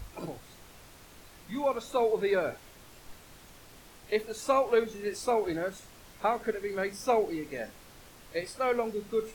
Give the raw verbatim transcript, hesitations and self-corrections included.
You are the salt of the earth. If the salt loses its saltiness, how can it be made salty again? It's no longer good